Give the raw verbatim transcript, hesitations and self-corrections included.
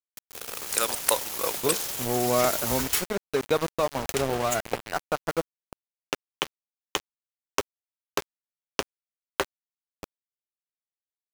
كده بالطقم بقى. بص هو هو مش فكرة جاب الطقم او كده، هو يعني احسن حاجة